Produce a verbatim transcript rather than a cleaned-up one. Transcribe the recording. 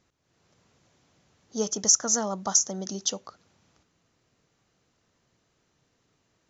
я тебе сказала баста медлячок